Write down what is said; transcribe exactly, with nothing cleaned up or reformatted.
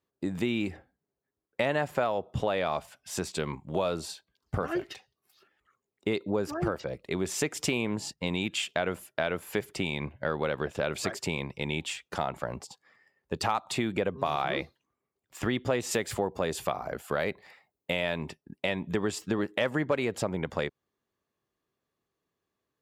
the N F L playoff system was perfect. Right. It was right. perfect. It was six teams in each out of out of fifteen or whatever, out of sixteen right. in each conference. The top two get a bye. Mm-hmm. Three plays six, four plays five, right? And and there was there was everybody had something to play